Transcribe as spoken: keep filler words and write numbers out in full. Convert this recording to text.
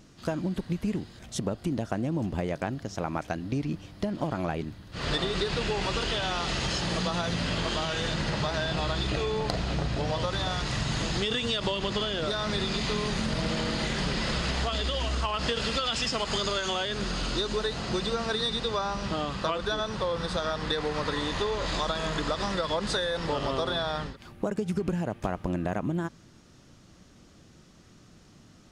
bukan untuk ditiru, sebab tindakannya membahayakan keselamatan diri dan orang lain. Jadi dia tuh bawa motor kayak ngebahayain, ngebahayain, ngebahayain orang itu, bawa motornya. Miring ya bawa motornya ya? Iya, miring itu. Bang, itu khawatir juga nggak sih sama pengendara yang lain? Ya, gue, gue juga ngerinya gitu, Bang. Oh, takutnya kan kalau misalkan dia bawa motor itu, orang yang di belakang nggak konsen bawa oh. motornya. Warga juga berharap para pengendara menaati